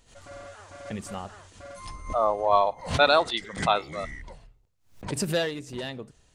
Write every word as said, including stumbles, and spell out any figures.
And it's not. Oh wow, that L G from Plasma. It's a very easy angle to